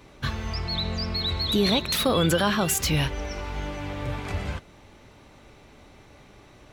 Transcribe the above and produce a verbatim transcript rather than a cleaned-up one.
Direkt vor unserer Haustür.